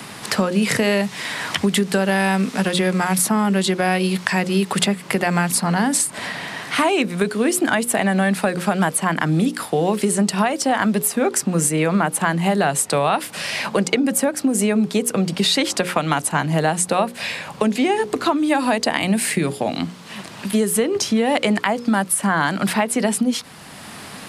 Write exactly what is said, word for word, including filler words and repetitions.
تاریخ وجود داره راجع به مرسان، راجع به این قریه کوچک که در مرسان است. Hi, wir begrüßen euch zu einer neuen Folge von Marzahn am Mikro. Wir sind heute am Bezirksmuseum Marzahn-Hellersdorf und im Bezirksmuseum geht es um die Geschichte von Marzahn-Hellersdorf und wir bekommen hier heute eine Führung. Wir sind hier in Altmarzahn und falls ihr das nicht